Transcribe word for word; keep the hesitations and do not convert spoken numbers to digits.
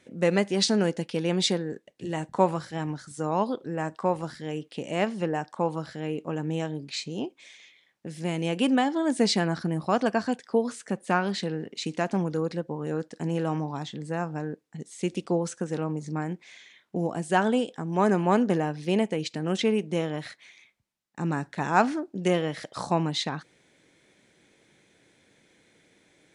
באמת יש לנו את הכלים של לעקוב אחרי המחזור, לעקוב אחרי כאב ולעקוב אחרי עולמי הרגשי. ואני אגיד מעבר לזה שאנחנו יכולות לקחת קורס קצר של שיטת המודעות לפוריות, אני לא מורה של זה, אבל עשיתי קורס כזה לא מזמן, הוא עזר לי המון המון בלהבין את ההשתנות שלי דרך המעקב, דרך חום משך.